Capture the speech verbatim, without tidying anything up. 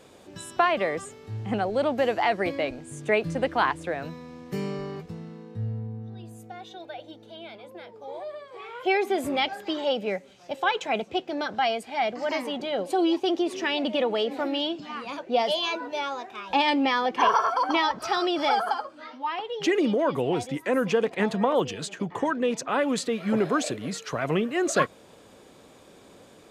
spiders, and a little bit of everything straight to the classroom. Really special that he can, isn't that cool? Here's his next behavior. If I try to pick him up by his head, what does he do? So you think he's trying to get away from me? Yep. Yes. And Malachite. And Malachite. Now, tell me this. Why do you Jenny Morgul is the energetic entomologist who coordinates Iowa State University's traveling insect